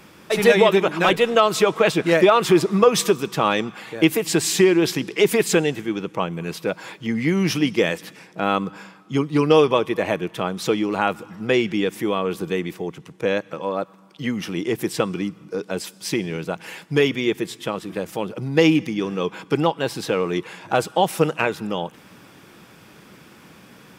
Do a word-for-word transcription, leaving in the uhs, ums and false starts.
I, did no, what, didn't, no. I didn't answer your question. Yeah. The answer is most of the time, yeah. if it's a seriously, if it's an interview with the Prime Minister, you usually get, um, you'll, you'll know about it ahead of time, so you'll have maybe a few hours the day before to prepare, or usually, if it's somebody uh, as senior as that. Maybe if it's Charles Executive, maybe you'll know, but not necessarily. As often as not,